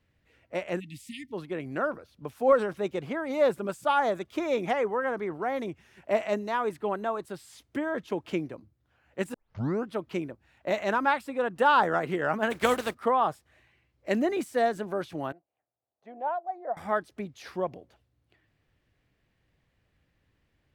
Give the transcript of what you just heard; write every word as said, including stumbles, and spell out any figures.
And, and the disciples are getting nervous. Before they're thinking, here he is, the Messiah, the king. Hey, we're going to be reigning. And, and now he's going, no, it's a spiritual kingdom. It's a spiritual kingdom. And, and I'm actually going to die right here. I'm going to go to the cross. And then he says in verse one, do not let your hearts be troubled.